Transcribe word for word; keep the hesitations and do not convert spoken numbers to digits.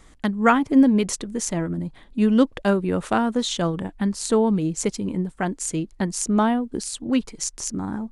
and right in the midst of the ceremony you looked over your father's shoulder and saw me sitting in the front seat and smiled the sweetest smile.